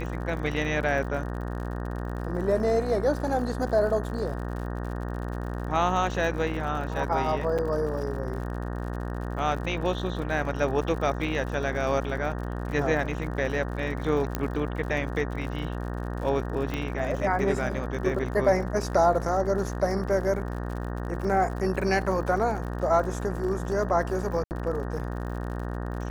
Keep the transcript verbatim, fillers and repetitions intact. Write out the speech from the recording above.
सिंह का मिलियनेयर आया था। मिलियनेयर ही है क्या उसका नाम जिसमें पैराडॉक्स भी है? हाँ हाँ शायद वही, हाँ शायद हाँ, वही है। वही वही वही वही हाँ नहीं वो सु सुना है, मतलब वो तो काफी अच्छा लगा और लगा जैसे हाँ। हनी सिंह पहले अपने जो ब्लूटूथ के टाइम पे थ्री जी और ओ जी हनी सिंह के गाने होते थे बिल्कुल टाइम पे स्टार था। अगर उस टाइम पे अगर इतना इंटरनेट होता ना तो आज उसके व्यूज जो है बाकियों से बहुत ऊपर होते।